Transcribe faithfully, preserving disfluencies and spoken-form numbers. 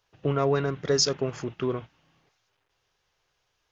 Una buena empresa con futuro.